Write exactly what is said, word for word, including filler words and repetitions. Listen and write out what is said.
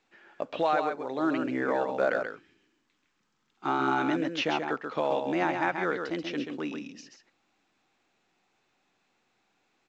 apply what we're learning here all the better. I'm in the chapter called, May I Have Your Attention, Please?